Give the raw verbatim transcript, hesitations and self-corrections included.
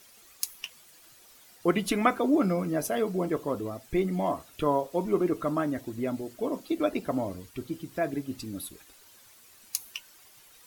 Odiochieng' ma kawuono Nyasaye obuonjo kodwa, piny mor, to obiro bedo kama nyaka odhiambo. Koro kidwa dhi kamoro to kik ithagri gi ting'o sweta.